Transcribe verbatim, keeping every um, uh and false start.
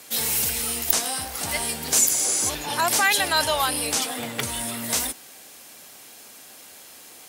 I'll find another one here.